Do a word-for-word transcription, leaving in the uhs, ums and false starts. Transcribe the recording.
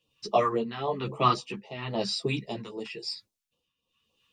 are renowned across Japan as sweet and delicious.